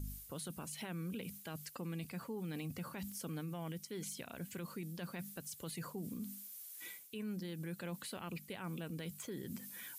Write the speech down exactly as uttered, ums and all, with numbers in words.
på så pass hemligt att kommunikationen inte skett som den vanligtvis gör för att skydda skeppets position. Indyr brukar också alltid anlända i tid